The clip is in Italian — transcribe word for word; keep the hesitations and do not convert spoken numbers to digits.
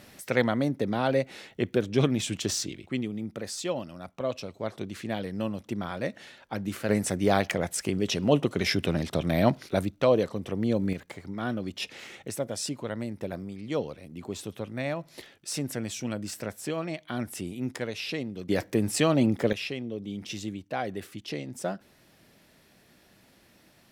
estremamente male e per giorni successivi. Quindi un'impressione, un approccio al quarto di finale non ottimale, a differenza di Alcaraz che invece è molto cresciuto nel torneo. La vittoria contro Miomir Kecmanovic è stata sicuramente la migliore di questo torneo, senza nessuna distrazione, anzi in crescendo di attenzione, in crescendo di incisività ed efficienza.